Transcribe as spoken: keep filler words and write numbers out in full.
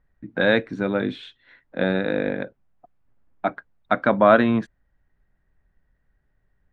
techs, elas é, ac- acabarem